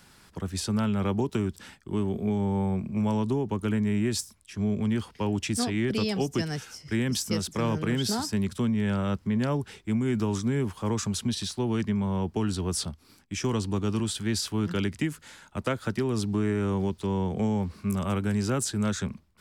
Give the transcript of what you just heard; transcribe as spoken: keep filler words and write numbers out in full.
профессионально работают. У, у молодого поколения есть чему у них поучиться. Ну, и этот опыт, преемственность, право преемственности никто не отменял, и мы должны в хорошем смысле слова этим пользоваться. Еще раз благодарю весь свой коллектив. А так хотелось бы вот о, о организации нашей